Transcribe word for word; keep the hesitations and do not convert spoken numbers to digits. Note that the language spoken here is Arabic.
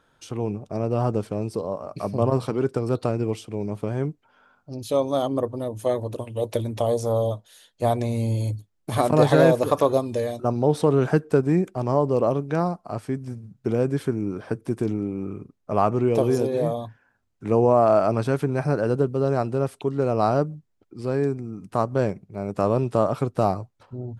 برشلونة. انا ده هدفي يعني، ابقى انا خبير التغذية بتاع نادي برشلونة، فاهم؟ ان شاء الله يا عم، ربنا يوفقك وتروح الحته اللي انت عايزها يعني. فانا دي حاجه، دي شايف خطوه جامده يعني. لما اوصل للحتة دي انا هقدر ارجع افيد بلادي في حتة الالعاب الرياضية تغذيه دي. اه. اللي هو انا شايف ان احنا الاعداد البدني عندنا في كل الالعاب زي التعبان، يعني تعبان، انت اخر تعب.